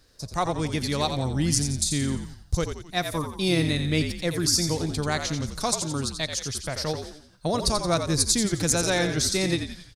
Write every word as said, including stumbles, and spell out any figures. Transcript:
That probably gives you a lot more reason to put effort in and make every single interaction with customers extra special. I want to talk about this too, because as I understand it,